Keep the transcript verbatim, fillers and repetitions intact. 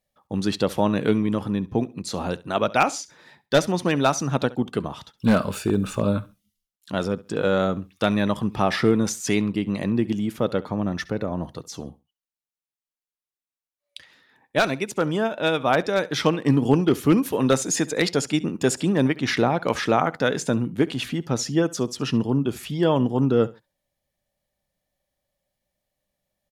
um sich da vorne irgendwie noch in den Punkten zu halten. Aber das, das muss man ihm lassen, hat er gut gemacht. Ja, auf jeden Fall. Also hat äh, dann ja noch ein paar schöne Szenen gegen Ende geliefert, da kommen wir dann später auch noch dazu. Ja, dann geht's bei mir äh, weiter, schon in Runde fünf und das ist jetzt echt, das, geht, das ging dann wirklich Schlag auf Schlag, da ist dann wirklich viel passiert, so zwischen Runde vier und Runde